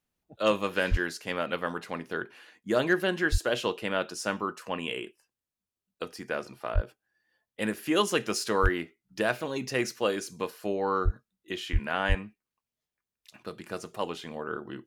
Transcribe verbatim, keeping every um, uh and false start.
of Avengers came out November twenty-third. Young Avengers Special came out December twenty-eighth of two thousand five. And it feels like the story definitely takes place before issue nine. But because of publishing order, we